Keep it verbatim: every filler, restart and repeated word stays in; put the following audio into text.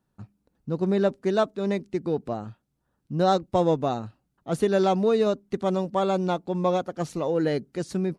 no kumilap-kilap ti unig ti kupa, no agpababa, asilalamuyo ti panungpalan na kumbaga takas lauleg, kas sumip